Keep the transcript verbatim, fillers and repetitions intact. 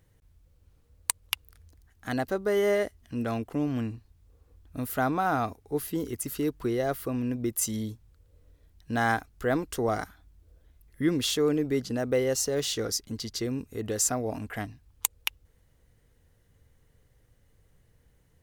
Anɔpa bɛyɛ ndɔnkron mu no, mframa a ofi atifi apuei fam no betii, na prɛm to a wimuhyew no bɛgyina bɛyɛ celsius nkyekyɛmu aduasa wɔ nkran.